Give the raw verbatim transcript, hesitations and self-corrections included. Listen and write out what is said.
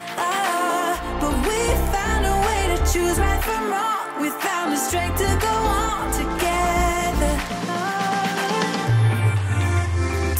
Ah, but we found a way to choose right from wrong. We found the strength to go on together.